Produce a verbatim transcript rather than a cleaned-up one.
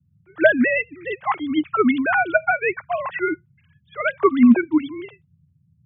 Planète est en limite communale avec Orgeux, sur la commune de Bouligny.